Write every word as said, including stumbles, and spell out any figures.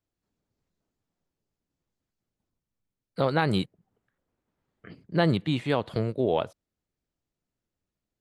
哦，那你那你必须要通过